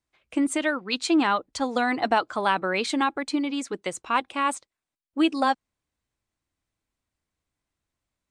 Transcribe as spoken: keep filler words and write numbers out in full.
consider reaching out to learn about collaboration opportunities with this podcast. We'd love